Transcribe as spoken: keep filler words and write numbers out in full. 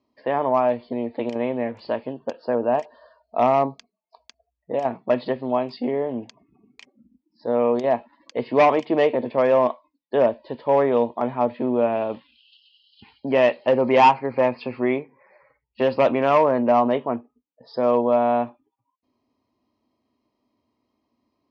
I don't know why I couldn't even think of the name there for a second, but sorry with that. Um, yeah, a bunch of different ones here, and so yeah. If you want me to make a tutorial, uh, tutorial on how to uh, get Adobe After Effects for free, just let me know and I'll make one. So. Uh,